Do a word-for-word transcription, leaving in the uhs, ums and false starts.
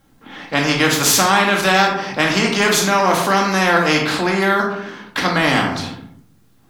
And he gives the sign of that, and he gives Noah from there a clear command.